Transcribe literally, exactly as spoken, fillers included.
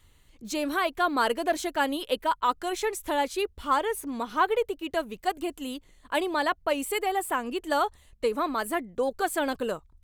जेव्हा एका मार्गदर्शकानी एका आकर्षण स्थळाची फारच महागडी तिकिटं विकत घेतली आणि मला पैसे द्यायला सांगितलं तेव्हा माझं डोकं सणकलं.